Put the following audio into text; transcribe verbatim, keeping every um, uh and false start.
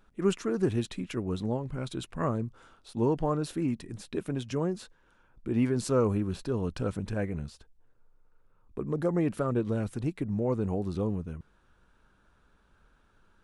It was true that his teacher was long past his prime, slow upon his feet, and stiff in his joints, but even so he was still a tough antagonist. But Montgomery had found at last that he could more than hold his own with him.